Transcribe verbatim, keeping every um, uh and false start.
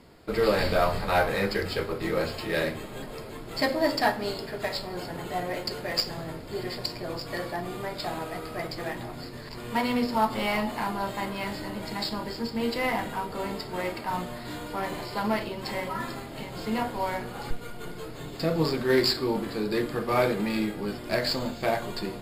Mister Landau, and I have an internship with the U S G A. Temple has taught me professionalism and better interpersonal and leadership skills that have done me my job at Prudential Randolph. My name is Hoa Phan. I'm a finance and international business major, and I'm going to work um, for a summer intern in Singapore. Temple is a great school because they provided me with excellent faculty.